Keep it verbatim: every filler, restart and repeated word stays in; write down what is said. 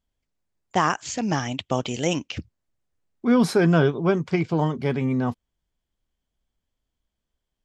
That's a mind-body link. We also know that when people aren't getting enough